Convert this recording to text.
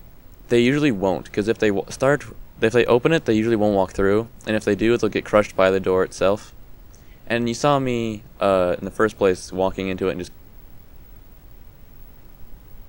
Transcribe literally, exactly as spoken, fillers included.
they usually won't, because if they start, if they open it, they usually won't walk through, and if they do, they'll get crushed by the door itself. And you saw me uh, in the first place walking into it and just